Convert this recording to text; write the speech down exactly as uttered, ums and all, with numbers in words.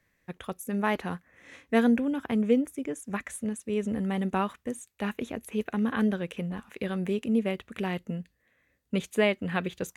Sag trotzdem weiter. Während du noch ein winziges, wachsendes Wesen in meinem Bauch bist, darf ich als Hebamme andere Kinder auf ihrem Weg in die Welt begleiten. Nicht selten habe ich das